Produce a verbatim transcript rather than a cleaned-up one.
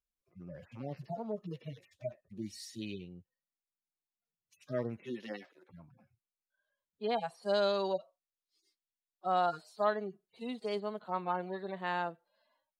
And that's kind of what they can expect to be seeing starting Tuesday after the combine. Yeah, so uh, starting Tuesdays on the combine, we're going to have